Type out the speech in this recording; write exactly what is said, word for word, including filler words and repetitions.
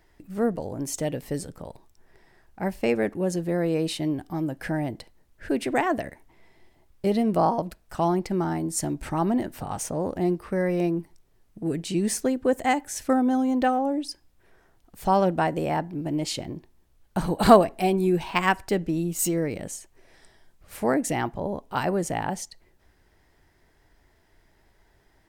verbal instead of physical. Our favorite was a variation on the current "Who'd you rather?" It involved calling to mind some prominent fossil and querying, "Would you sleep with X for a million dollars?" Followed by the admonition, oh, oh, and you have to be serious. For example, I was asked,